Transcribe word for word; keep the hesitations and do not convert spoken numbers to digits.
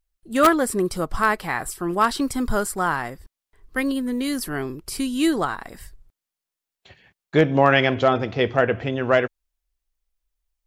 You're listening to a podcast from Washington Post Live, bringing the newsroom to you live. Good morning. I'm Jonathan Capehart, opinion writer